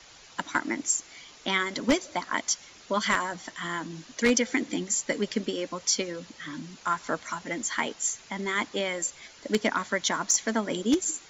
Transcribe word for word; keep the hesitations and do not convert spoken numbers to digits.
apartments. And with that, we'll have um, three different things that we can be able to um, offer Providence Heights. And that is that we can offer jobs for the ladies,